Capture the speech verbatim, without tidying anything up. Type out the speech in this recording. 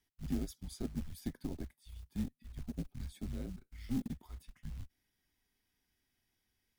Il est responsable du secteur d'activité et du groupe national Jeux et pratiques ludiques.